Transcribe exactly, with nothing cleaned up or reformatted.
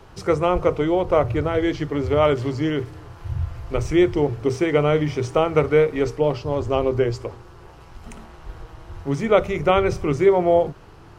Znamka Toyota, ki je največji proizvajalec vozil na svetu, dosega najvišje standarde, je splošno znano dejstvo. Vozila, ki jih danes prevzemamo,